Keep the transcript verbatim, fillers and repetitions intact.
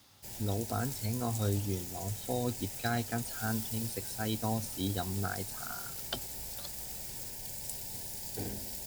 老闆請我去元朗科業街間餐廳食西多士飲奶茶